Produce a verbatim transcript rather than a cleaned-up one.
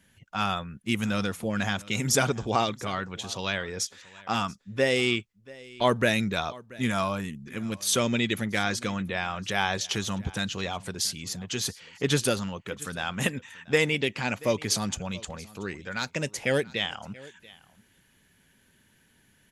um, even though they're four and a half games out of the wild card, which is hilarious. Um, they are banged up, you know, and with so many different guys going down, Jazz, Chisholm potentially out for the season. It just, it just doesn't look good for them. And they need to kind of focus on twenty twenty-three. They're not going to tear it down.